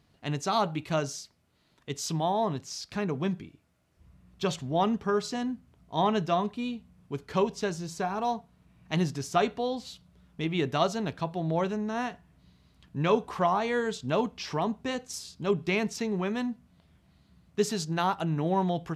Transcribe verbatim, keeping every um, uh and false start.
And it's odd because it's small and it's kind of wimpy. Just one person on a donkey with coats as his saddle, and his disciples, maybe a dozen, a couple more than that. No criers, no trumpets, no dancing women. This is not a normal